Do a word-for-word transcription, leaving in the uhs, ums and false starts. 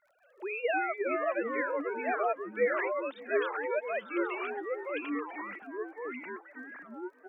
Very good.